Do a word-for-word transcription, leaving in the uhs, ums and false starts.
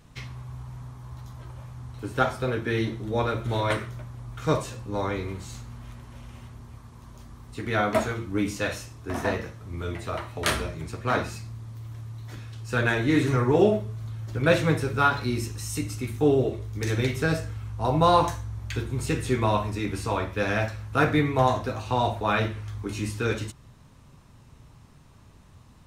because that's going to be one of my cut lines to be able to recess the Z motor holder into place. So now, using a rule, the measurement of that is sixty-four millimeters. I'll mark the in situ markings either side there. They've been marked at halfway, which is thirty-two.